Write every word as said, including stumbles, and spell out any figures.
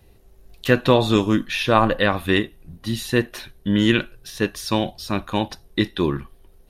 quatorze rue Charles Hervé, dix-sept mille sept cent cinquante Étaules